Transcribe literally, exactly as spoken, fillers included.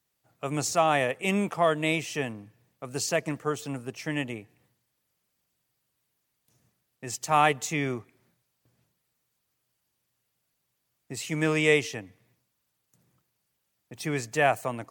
of Messiah, incarnation of the second person of the Trinity, is tied to his humiliation, to his death on the cross.